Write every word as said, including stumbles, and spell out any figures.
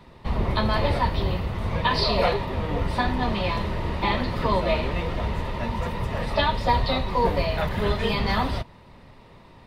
Amagasaki, Ashira, Sannomiya, and Kobe. Stops after Kobe will be announced.